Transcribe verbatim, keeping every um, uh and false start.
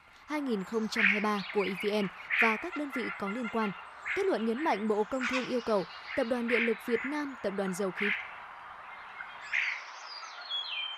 hai nghìn không trăm hai mươi ba của e vê en và các đơn vị có liên quan. Kết luận nhấn mạnh Bộ Công Thương yêu cầu Tập đoàn Điện lực Việt Nam, Tập đoàn Dầu khí